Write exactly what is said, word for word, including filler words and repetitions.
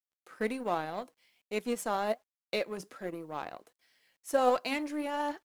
pretty wild. If you saw it, it was pretty wild. So Andrea